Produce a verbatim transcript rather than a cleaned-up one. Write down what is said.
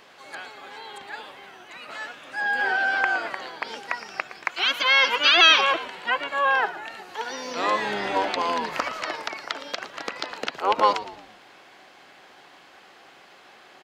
Almost.